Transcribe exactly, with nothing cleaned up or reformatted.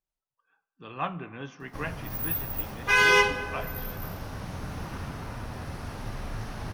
The Londoners regretted visiting this haunted place.